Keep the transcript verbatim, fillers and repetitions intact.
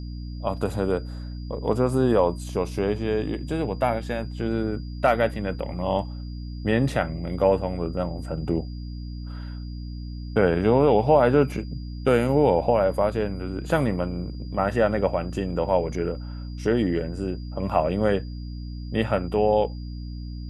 哦，对对对，我我就是有有学一些，就是我大概现在就是大概听得懂，然后勉强能沟通的这种程度。对，因为我后来就觉，对，因为我后来发现，就是像你们马来西亚那个环境的话，我觉得学语言是很好，因为你很多